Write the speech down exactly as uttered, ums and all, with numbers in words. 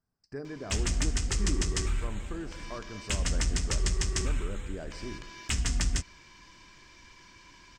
Extended hours repeatedly from First Arkansas Bank and Credit. Member F D I C.